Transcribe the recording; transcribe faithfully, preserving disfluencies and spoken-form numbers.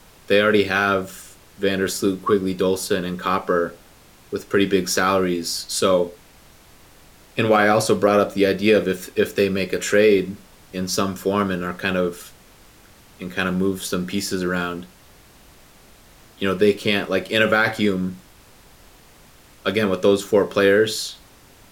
they already have Vandersloot, Quigley, Dolson, and Copper with pretty big salaries. So, and why I also brought up the idea of if, if they make a trade in some form and are kind of, and kind of move some pieces around, you know, they can't, like in a vacuum, again, with those four players,